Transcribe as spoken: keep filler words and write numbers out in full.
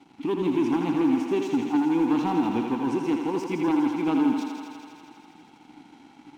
W trudnych wyzwaniach logistycznych, ale nie uważamy, aby propozycja Polski była możliwa do uczciwa.